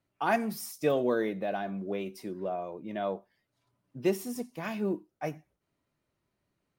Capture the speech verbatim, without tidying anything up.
I'm still worried that I'm way too low. You know, this is a guy who I